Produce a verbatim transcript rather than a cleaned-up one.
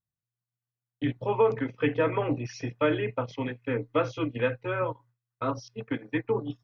Il provoque fréquemment des céphalées par son effet vasodilateur ainsi que des étourdissements.